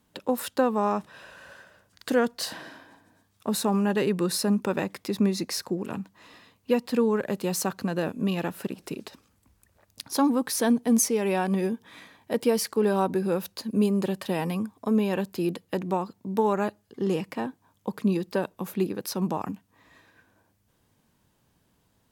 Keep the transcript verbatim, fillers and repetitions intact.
Ofta var trött och somnade i bussen på väg till musikskolan. Jag tror att jag saknade mera fritid. Som vuxen inser jag nu att jag skulle ha behövt mindre träning och mera tid att bara leka och njuta av livet som barn.